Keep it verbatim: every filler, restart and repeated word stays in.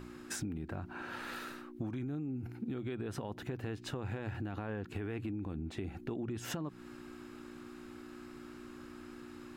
있습니다. 우리는 여기에 대해서 어떻게 대처해 나갈 계획인 건지, 또 우리 수산업